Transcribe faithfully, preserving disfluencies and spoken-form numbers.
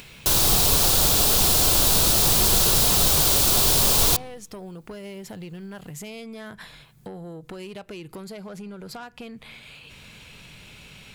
Esto, uno puede salir en una reseña o puede ir a pedir consejo así no lo saquen.